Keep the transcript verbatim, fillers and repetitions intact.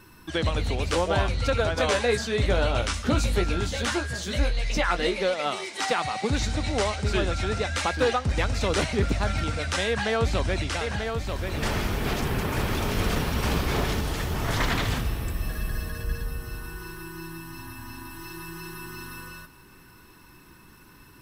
对方的左手。我们这个这个类似一个 crucifix 是十字十字架的一个呃架法，不是十字步哦，另外一种十字架，把对方两手都给摊平的，没没有手可以抵抗，没有手可以抵抗。